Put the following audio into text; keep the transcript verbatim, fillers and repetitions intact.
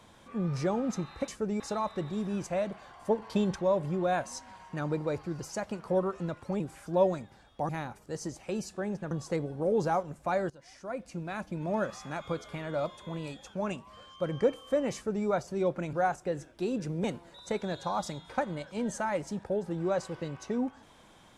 Jones, who pitched for the U S, set off the D B's head, fourteen twelve U S. Now midway through the second quarter and the point flowing. Bar half. This is Haysprings. Never Stable rolls out and fires a strike to Matthew Morris, and that puts Canada up twenty-eight twenty. But a good finish for the U S to the opening. Nebraska's Gage Mint taking the toss and cutting it inside as he pulls the U S within two.